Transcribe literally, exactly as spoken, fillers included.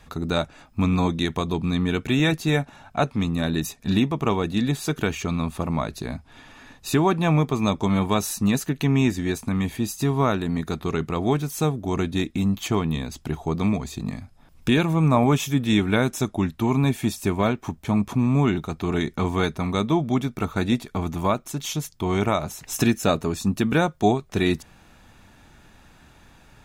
когда многие подобные мероприятия отменялись либо проводились в сокращенном формате. Сегодня мы познакомим вас с несколькими известными фестивалями, которые проводятся в городе Инчоне с приходом осени. Первым на очереди является культурный фестиваль Пупёнгпунгмуль, который в этом году будет проходить в двадцать шестой раз с тридцатого сентября по третьего.